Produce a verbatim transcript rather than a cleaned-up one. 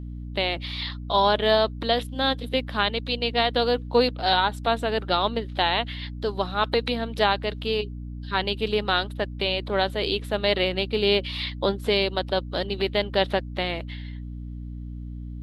हैं। और प्लस ना जैसे खाने पीने का है, तो अगर कोई अ, आसपास अगर गांव मिलता है तो वहां पे भी हम जा करके खाने के लिए मांग सकते हैं, थोड़ा सा एक समय रहने के लिए उनसे मतलब निवेदन कर सकते हैं।